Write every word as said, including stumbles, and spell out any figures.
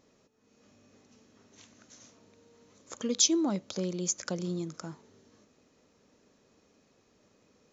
включи мой плейлист калининка